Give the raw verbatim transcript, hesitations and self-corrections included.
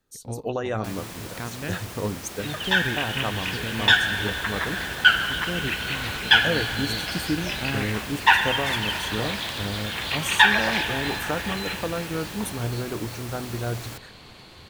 O, olayı anlatın biraz. O yüzden. Ha, tamam, benim altını yapmadım. Evet, ilk iki film e, ilk kitabı anlatıyor. E, aslında yani fragmanları falan gördünüz mü? Hani böyle ucundan birazcık